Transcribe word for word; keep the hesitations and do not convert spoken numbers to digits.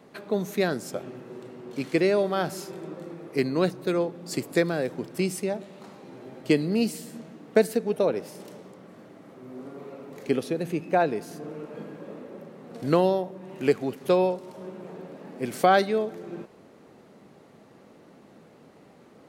Confianza y creo más en nuestro sistema de justicia que en mis persecutores, que los señores fiscales no les gustó el fallo